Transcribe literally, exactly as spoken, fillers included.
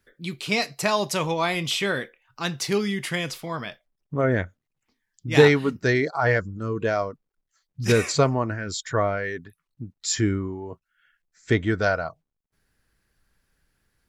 you can't tell it's a Hawaiian shirt until you transform it. Oh yeah. yeah. They would, they, I have no doubt that someone has tried to figure that out.